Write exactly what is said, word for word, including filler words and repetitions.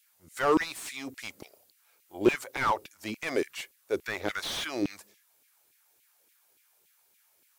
very few people live out the image that they have assumed